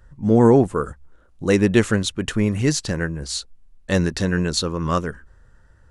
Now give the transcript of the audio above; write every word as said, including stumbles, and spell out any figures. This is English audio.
Moreover, lay the difference between his tenderness and the tenderness of a mother.